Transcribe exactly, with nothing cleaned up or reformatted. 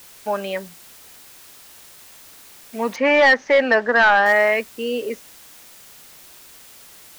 Ammonium. मुझे ऐसे लग रहा है कि इस